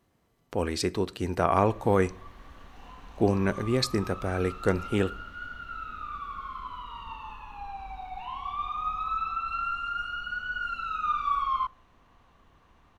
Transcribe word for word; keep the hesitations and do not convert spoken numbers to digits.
Poliisitutkinta alkoi, kun viestintäpäällikkö Hilkka